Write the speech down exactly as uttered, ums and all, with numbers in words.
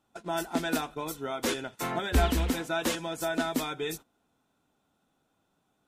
Man, I'm a lockout Robin. I'm a lockout Mister Demus and a Bobbin.